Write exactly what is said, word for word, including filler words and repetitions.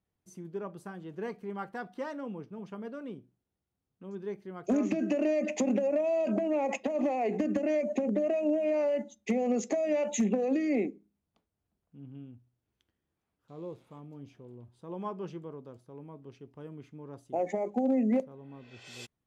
سی و دو را بسنجه دیرکتری مکتب که نوموش نوموش هم دونی نوم دیرکتری مکتب ده دیرکتر داره ده مکتب های ده دیرکتر داره ویا پیانسکای چیزولی خلاص فهمو انشالله سلامت باشی برادر سلامت باشی پیام شما رسید تشکر سلامت باشی